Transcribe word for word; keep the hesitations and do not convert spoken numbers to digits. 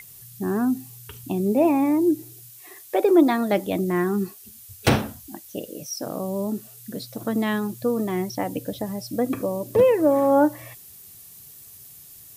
No? And then, pwede mo nang lagyan ng, okay, so, gusto ko ng tuna, sabi ko sa husband ko, pero,